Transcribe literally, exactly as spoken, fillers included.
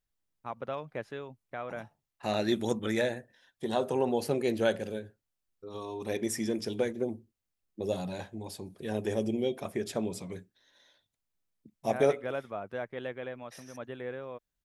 आप बताओ कैसे हो, क्या हो रहा है। हाँ जी, बहुत बढ़िया है। फिलहाल तो हम लोग मौसम के एंजॉय कर रहे हैं। तो रेनी सीजन चल रहा है एकदम। मजा आ रहा है। मौसम यहाँ देहरादून में काफी अच्छा मौसम है। आपके। यार ये गलत बात है, अकेले अकेले मौसम के मजे ले रहे हो।